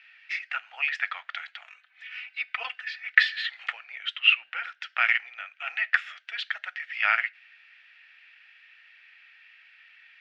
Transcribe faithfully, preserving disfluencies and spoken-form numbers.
Ήταν μόλις δεκαοκτώ ετών. Οι πρώτες έξι συμφωνίες του Σούμπερτ παρέμειναν ανέκδοτες κατά τη διάρκεια